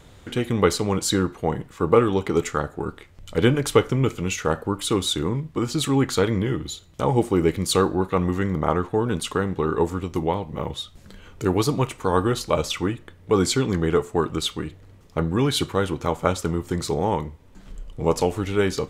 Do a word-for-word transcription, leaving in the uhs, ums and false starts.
Taken by someone at Cedar Point for a better look at the track work. I didn't expect them to finish track work so soon, but this is really exciting news. Now hopefully they can start work on moving the Matterhorn and Scrambler over to the Wild Mouse. There wasn't much progress last week, but they certainly made up for it this week. I'm really surprised with how fast they move things along. Well, that's all for today's update.